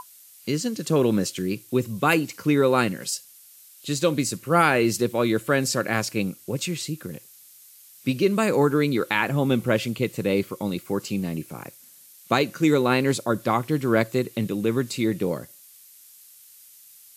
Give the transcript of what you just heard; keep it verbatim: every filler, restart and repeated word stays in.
isn't a total mystery with Bite clear aligners. Just don't be surprised if all your friends start asking, what's your secret? Begin by ordering your at-home impression kit today for only fourteen ninety-five. Bite clear aligners are doctor-directed and delivered to your door.